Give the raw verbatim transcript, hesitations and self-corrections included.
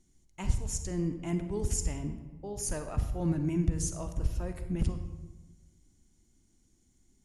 Athelstan and Wulfstan also are former members of the folk metal